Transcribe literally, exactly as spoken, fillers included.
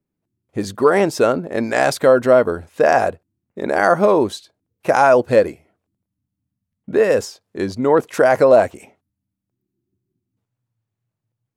his grandson and NASCAR driver Thad, and our host, Kyle Petty. This is North Trackalacky.